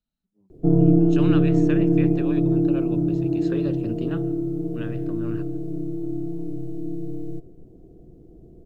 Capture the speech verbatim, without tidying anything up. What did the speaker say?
Yo una vez, ¿sabes qué? Te voy a comentar algo, pese a que soy de Argentina. Una vez tomé una